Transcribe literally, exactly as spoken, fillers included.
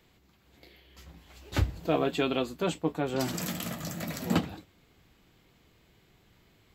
W toalecie od razu też pokażę.